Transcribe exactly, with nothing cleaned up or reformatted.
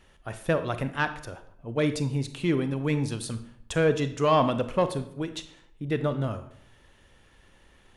I felt like an actor, awaiting his cue in the wings of some turgid drama, the plot of which he did not know.